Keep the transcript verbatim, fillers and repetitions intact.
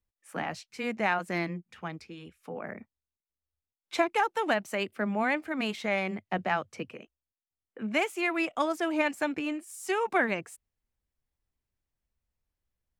slash two thousand twenty-four. Check out the website for more information about ticketing. This year, we also have something super exciting.